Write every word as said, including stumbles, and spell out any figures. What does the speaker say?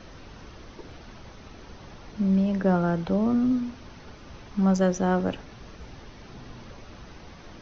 мегалодон мозазавр.